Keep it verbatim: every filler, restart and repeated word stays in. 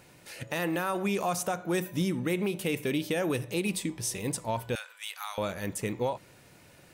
And now we are stuck with the Redmi K thirty here with eighty-two percent after the hour and ten, well,